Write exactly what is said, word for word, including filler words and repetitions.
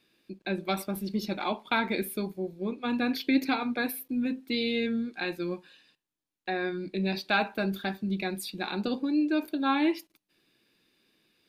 Also was, was ich mich halt auch frage, ist so, wo wohnt man dann später am besten mit dem? Also ähm, in der Stadt, dann treffen die ganz viele andere Hunde vielleicht.